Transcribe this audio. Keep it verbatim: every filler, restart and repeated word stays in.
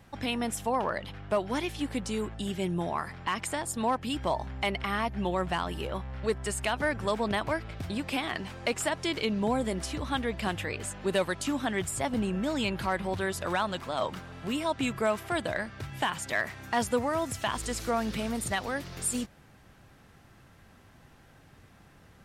payments forward. But what if you could do even more? Access more people and add more value. With Discover Global Network, you can. Accepted in more than two hundred countries, with over two hundred seventy million cardholders around the globe, we help you grow further, faster. As the world's fastest growing payments network, see